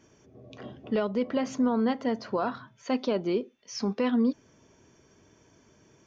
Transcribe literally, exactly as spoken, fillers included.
Leurs déplacements natatoires, saccadés, sont permis.